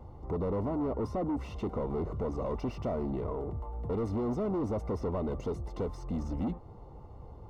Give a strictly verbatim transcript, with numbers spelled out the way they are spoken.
Podarowania osadów ściekowych poza oczyszczalnią. Rozwiązanie zastosowane przez Tczewski Z W I